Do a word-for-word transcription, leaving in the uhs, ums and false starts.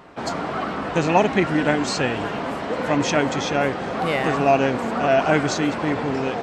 There's a lot of people you don't see from show to show. Yeah. There's a lot of uh, overseas people that